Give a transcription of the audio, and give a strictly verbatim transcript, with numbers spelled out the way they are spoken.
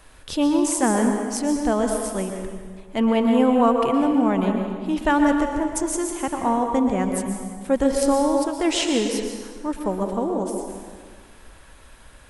King's son soon fell asleep, and when he awoke in the morning, he found that the princesses had all been dancing, for the soles of their shoes were full of holes.